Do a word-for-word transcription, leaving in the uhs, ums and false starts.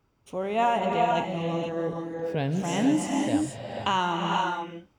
Euphoria and they're like no longer friends. friends. Yeah. Um,